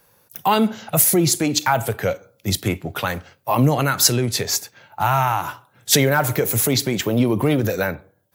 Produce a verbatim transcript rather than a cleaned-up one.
I'm a free speech advocate, these people claim, but I'm not an absolutist. Ah, so you're an advocate for free speech when you agree with it then?